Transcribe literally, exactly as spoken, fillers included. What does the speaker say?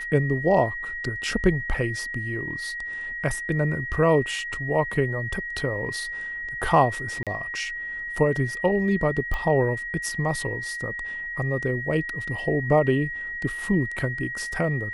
in the walk, the tripping pace be used, as in an approach to walking on tiptoes. The calf is large, for it is only by the power of its muscles that, under the weight of the whole body, the foot can be extended